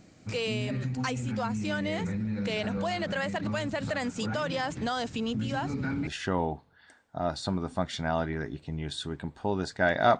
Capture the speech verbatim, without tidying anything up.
que hay situaciones que nos pueden atravesar, que pueden ser transitorias, no definitivas. Show uh, some of the functionality that you can use. So we can pull this guy up.